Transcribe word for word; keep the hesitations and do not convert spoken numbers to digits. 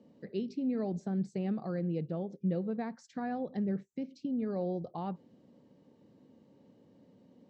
Their eighteen-year-old son, Sam, are in the adult Novavax trial, and their fifteen-year-old